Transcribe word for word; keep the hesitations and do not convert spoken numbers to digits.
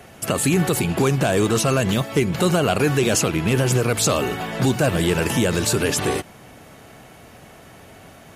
Hasta ciento cincuenta euros al año en toda la red de gasolineras de Repsol. Butano y energía del sureste.